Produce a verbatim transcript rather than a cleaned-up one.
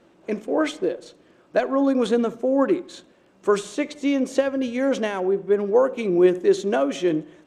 enforce this. That ruling was in the forties. For sixty and seventy years now, we've been working with this notion